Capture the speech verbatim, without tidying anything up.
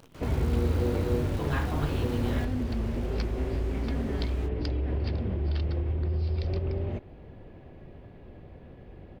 ต้องงัดเข้ามาเองอย่างเงี้ย